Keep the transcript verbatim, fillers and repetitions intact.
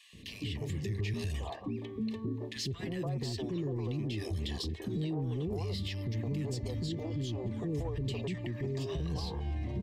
Occasion for their child. Despite having similar reading challenges, only one of these children gets in-school support from a teacher during class.